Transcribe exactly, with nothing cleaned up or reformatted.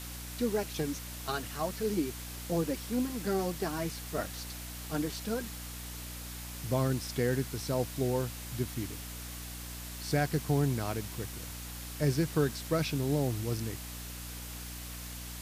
Directions on how to leave, or the human girl dies first. Understood? Barnes stared at the cell floor, defeated. Sakakorn nodded quickly, as if her expression alone wasn't enough.